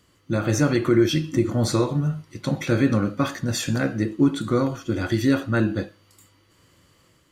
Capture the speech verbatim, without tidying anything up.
La réserve écologique des Grands Ormes est enclavée dans le parc national des Hautes Gorges de la rivière Malbaie.